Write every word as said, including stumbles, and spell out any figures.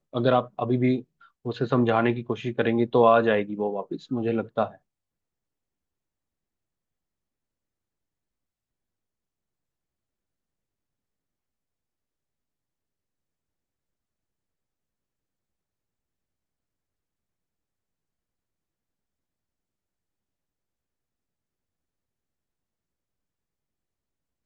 अगर आप अभी भी उसे समझाने की कोशिश करेंगे तो आ जाएगी वो वापस, मुझे लगता है।